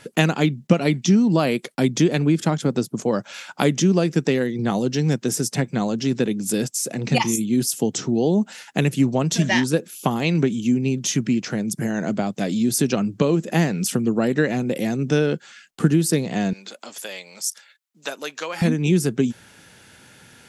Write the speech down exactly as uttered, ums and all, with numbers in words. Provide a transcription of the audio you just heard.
And I, but I do like, I do, and we've talked about this before. I do like that they are acknowledging that this is technology that exists and can yes. be a useful tool. And if you want to use it, fine, but you need to be transparent about that usage on both ends, from the writer end and the producing end of things. That like, go ahead and use it, but